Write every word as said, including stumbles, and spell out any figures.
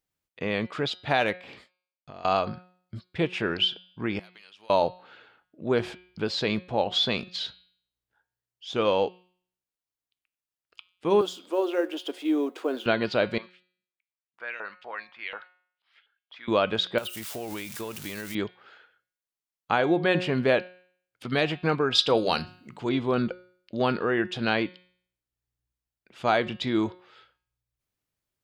and Chris Paddack um, pitchers rehabbing as well with the Saint Paul Saints. So those those are just a few Twins nuggets I think that are important here to uh, discuss before we go to the interview. I will mention that the magic number is still one. Cleveland won earlier tonight, five to two.